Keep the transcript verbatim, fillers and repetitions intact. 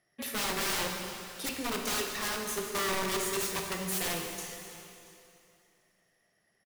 For a while, keeping the deep palms of the oasis within sight.